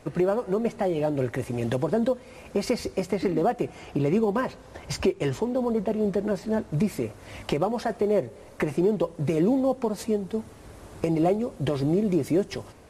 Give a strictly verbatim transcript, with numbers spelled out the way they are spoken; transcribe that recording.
Lo privado no me está llegando el crecimiento. Por tanto, ese es, este es el debate. Y le digo más, es que el Fondo Monetario Internacional dice que vamos a tener crecimiento del uno por ciento en el año dos mil dieciocho.